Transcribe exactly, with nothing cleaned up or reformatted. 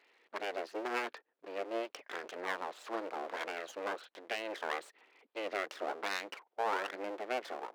but it is not the unique and novel swindle that is most dangerous either to a bank or an individual.